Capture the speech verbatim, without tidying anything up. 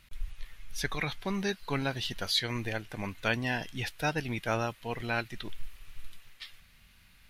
Se corresponde con la vegetación de alta montaña y está delimitada por la altitud.